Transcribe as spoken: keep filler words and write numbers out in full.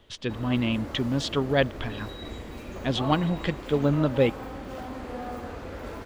suggested my name to Mister Redpath as one who could fill in the vacancy.